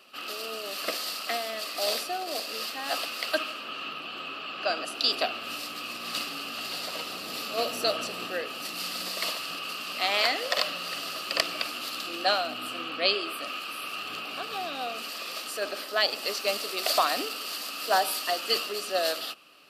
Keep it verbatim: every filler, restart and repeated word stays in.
And also we have a, got a mosquito. All sorts of fruit. And nuts and raisins. Oh. So the flight is going to be fun. Plus I did reserve